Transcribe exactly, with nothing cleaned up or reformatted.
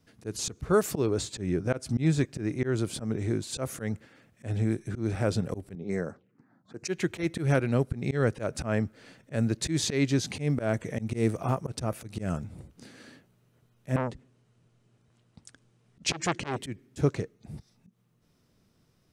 that's superfluous to you. That's music to the ears of somebody who's suffering and who, who has an open ear. So Chitraketu had an open ear at that time, and the two sages came back and gave Atmatattva Gyan. And Chitraketu took it.